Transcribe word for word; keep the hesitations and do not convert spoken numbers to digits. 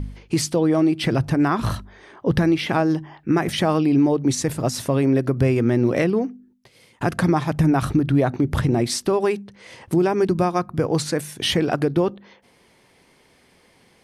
היסטוריונית של התנ"ך, אותה נשאל מה אפשר ללמוד מספר הספרים לגבי ימינו אלו, עד כמה התנ"ך מדויק מבחינה היסטורית, ואולי מדובר רק באוסף של אגדות